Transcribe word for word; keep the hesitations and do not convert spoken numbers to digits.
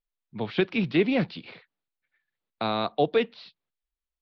vo všetkých deviatich. A opäť